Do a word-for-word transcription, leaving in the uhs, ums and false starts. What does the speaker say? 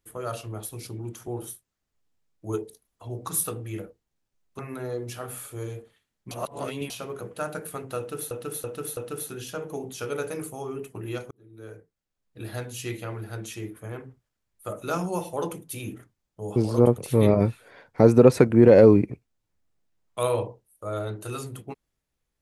فاي عشان ما يحصلش برود فورس. وهو قصه كبيره. ان مش عارف آه، مش قاطعين الشبكه بتاعتك، فانت تفصل تفصل تفصل تفصل الشبكه وتشغلها تاني، فهو يدخل ياخد ال- الهاند شيك، يعمل هاند شيك، فاهم؟ فلا هو حواراته كتير. هو حواراته بالظبط، كتير. هو عايز دراسة كبيرة قوي. اه، فانت لازم تكون